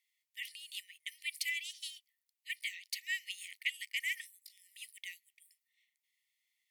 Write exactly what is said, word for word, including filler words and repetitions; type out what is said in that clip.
birni ne mai ɗimbin tarihi wanda ta mamaye akalla ƙananan hukumomi guda hudu.